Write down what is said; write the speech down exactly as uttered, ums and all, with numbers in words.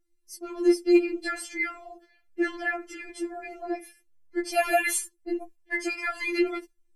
Small this big industrial build-out due to marine life, particularly in the North